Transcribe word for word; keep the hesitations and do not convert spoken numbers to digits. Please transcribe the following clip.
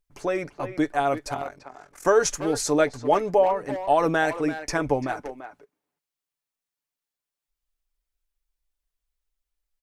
played a bit out of time. First, we'll select one bar and automatically tempo map it.